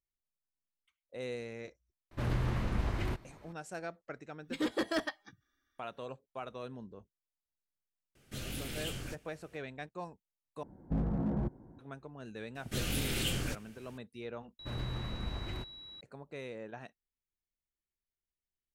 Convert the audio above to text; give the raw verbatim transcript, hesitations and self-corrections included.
Eh, es una saga prácticamente para todos los, para todo el mundo. Entonces, después de eso, que vengan con, con como el de Ben Affleck, realmente lo metieron. Es como que la,